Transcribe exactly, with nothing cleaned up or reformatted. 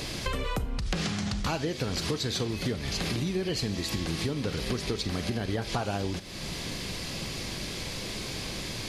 A D Transcose Soluciones, líderes en distribución de repuestos y maquinaria para